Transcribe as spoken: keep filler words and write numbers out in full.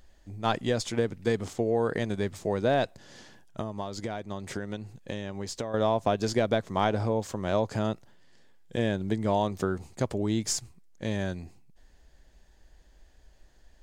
not yesterday, but the day before and the day before that, um, I was guiding on Truman. And we started off, I just got back from Idaho from an elk hunt and been gone for a couple weeks. And